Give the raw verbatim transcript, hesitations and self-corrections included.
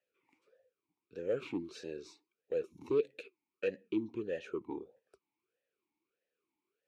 The references were thick and impenetrable.